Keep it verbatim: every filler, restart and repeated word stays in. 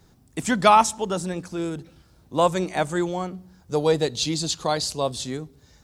If your gospel doesn't include loving everyone the way that Jesus Christ loves you,